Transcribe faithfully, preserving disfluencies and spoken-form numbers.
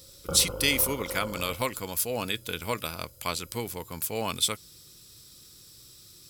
tit det i fodboldkampe, når et hold kommer foran et, et hold, der har presset på for at komme foran, og så